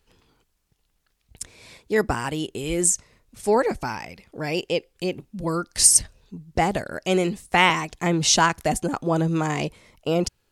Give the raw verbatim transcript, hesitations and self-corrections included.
your body is fortified, right? It it works better. And in fact, I'm shocked that's not one of my anti